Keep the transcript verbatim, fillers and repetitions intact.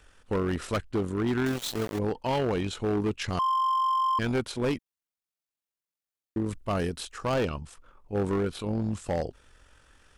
For reflective readers, it will always hold a charm, and its late proved by its triumph over its own fault.